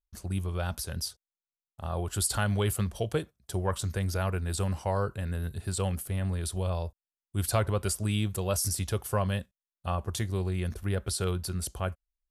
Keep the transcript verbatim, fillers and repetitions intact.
leave of absence, uh, which was time away from the pulpit to work some things out in his own heart and in his own family as well. We've talked about this leave, the lessons he took from it, uh, particularly in three episodes in this podcast.